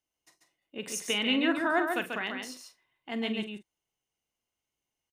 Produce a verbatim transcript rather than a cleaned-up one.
expanding your current footprint, and then you